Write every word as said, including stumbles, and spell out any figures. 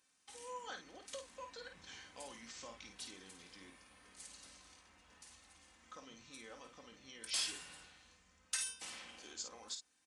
on. What the fuck did it? Oh, you fucking kidding me, dude. Come in here. I'm gonna come in here. Shit. Do this. I don't want to.